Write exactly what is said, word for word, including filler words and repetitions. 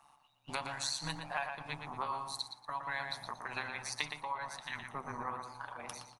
Governor Smith actively proposed programs for preserving state forests and improving roads and highways.